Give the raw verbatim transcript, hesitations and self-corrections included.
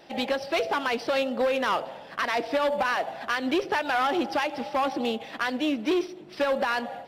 because first time I saw him going out and I felt bad, and this time around he tried to force me, and this this fell down